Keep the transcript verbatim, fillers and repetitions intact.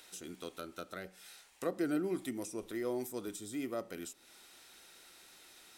centottantatré, proprio nell'ultimo suo trionfo decisiva per il